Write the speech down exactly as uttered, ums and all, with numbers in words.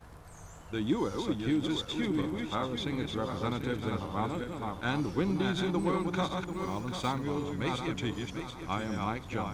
The U S accuses Cuba of harassing its representatives in Havana and Wendy's in the World Cup. Alan Samuels, Mace T. I am Mike John.